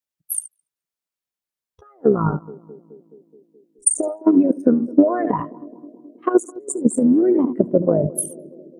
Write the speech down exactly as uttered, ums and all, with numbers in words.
Dialogue. So you're from Florida. How's business in your neck of the woods?